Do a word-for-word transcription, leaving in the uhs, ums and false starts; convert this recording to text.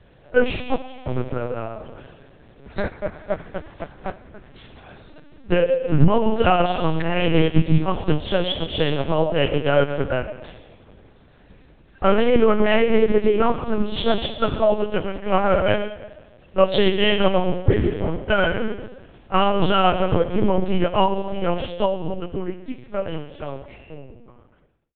De motordaad van rijden die achtenzestig zijn nog altijd uitgewerkt. Alleen door mij hebben die achtenzestig altijd te verklaren dat ze in Nederland Pieter van Tuin aanzagen voor iemand die de algemene stand van de politiek wel in zou schoon.